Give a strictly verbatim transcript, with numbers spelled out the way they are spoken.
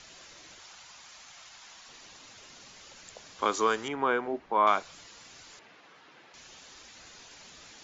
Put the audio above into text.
позвони моему папе